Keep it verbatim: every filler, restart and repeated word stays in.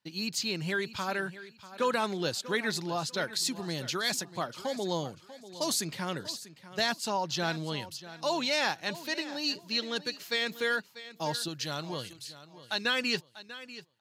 The E T and Harry Potter, go down the list. Raiders of the Lost Ark, Superman, Jurassic Park, Home Alone, Close Encounters. That's all John Williams. Oh, yeah, and fittingly, the Olympic fanfare, also John Williams. A ninetieth...